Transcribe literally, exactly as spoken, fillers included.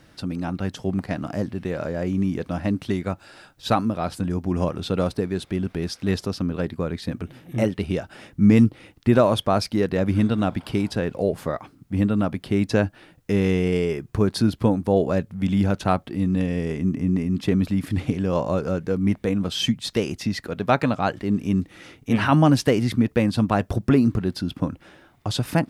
som ingen andre i truppen kan, og alt det der, og jeg er enig i, at når han klikker sammen med resten af Liverpool-holdet, så er det også der, vi har spillet bedst. Leicester som et rigtig godt eksempel. Mm. Alt det her. Men det, der også bare sker, det er, at vi henter Naby Keita et år før. Vi henter Naby Keita øh, på et tidspunkt, hvor at vi lige har tabt en, øh, en, en, en Champions League-finale, og, og, og midtbanen var sygt statisk, og det var generelt en, en, en hamrende statisk midtbane, som var et problem på det tidspunkt. Og så fandt